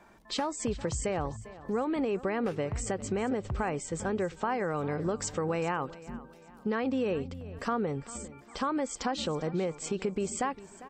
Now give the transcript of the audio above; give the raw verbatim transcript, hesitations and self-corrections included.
Chelsea for sale. Roman Abramovich sets mammoth price as under fire owner looks for way out. ninety-eight. Comments. Thomas Tuchel admits he could be sacked.